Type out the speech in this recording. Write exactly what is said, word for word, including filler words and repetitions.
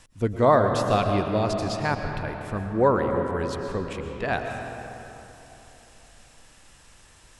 The guards thought he had lost his appetite from worry over his approaching death.